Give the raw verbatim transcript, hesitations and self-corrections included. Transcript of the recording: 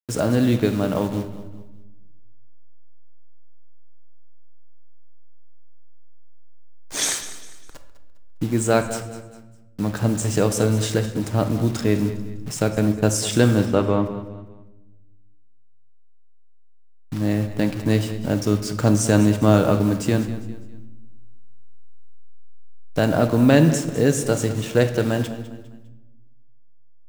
Das ist eine Lüge in meinen Augen. Wie gesagt, man kann sich auch seine schlechten Taten gut reden. Ich sage ja nicht, dass es schlimm ist, aber nee, denke ich nicht. Also du kannst ja nicht mal argumentieren. Dein Argument ist, dass ich ein schlechter Mensch bin.